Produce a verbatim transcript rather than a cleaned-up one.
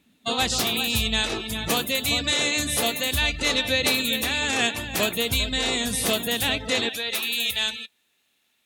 وشينا خدني من صدلك البرينا خدني من صدلك البرينا